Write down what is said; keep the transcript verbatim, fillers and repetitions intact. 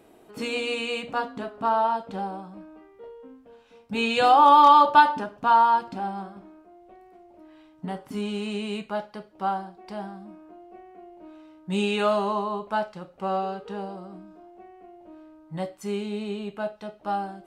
Ti pata pata, mio pata pata, na ti pata pata, mio pata pata, na ti pata pata.